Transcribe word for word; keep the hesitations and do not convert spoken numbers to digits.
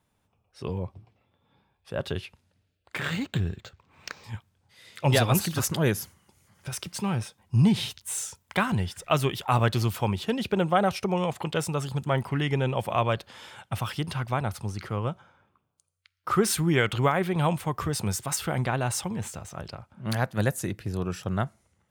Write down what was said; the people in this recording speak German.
So. Fertig. Geregelt. Und ja, was gibt es Neues? Was gibt's Neues? Nichts. Gar nichts. Also ich arbeite so vor mich hin. Ich bin in Weihnachtsstimmung aufgrund dessen, dass ich mit meinen Kolleginnen auf Arbeit einfach jeden Tag Weihnachtsmusik höre. Chris Rea, Driving Home for Christmas. Was für ein geiler Song ist das, Alter. Hatten wir letzte Episode schon, ne?